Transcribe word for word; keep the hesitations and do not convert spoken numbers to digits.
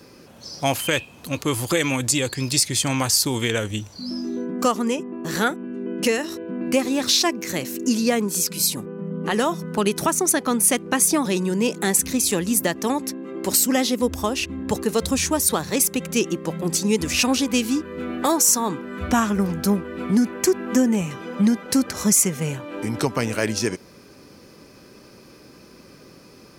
En fait, on peut vraiment dire qu'une discussion m'a sauvé la vie. Cornée, rein, cœur, derrière chaque greffe, il y a une discussion. Alors, pour les trois cent cinquante-sept patients réunionnais inscrits sur liste d'attente, pour soulager vos proches, pour que votre choix soit respecté et pour continuer de changer des vies, ensemble, parlons donc. Nous toutes donnèrent, nous toutes recevèrent. Une campagne réalisée avec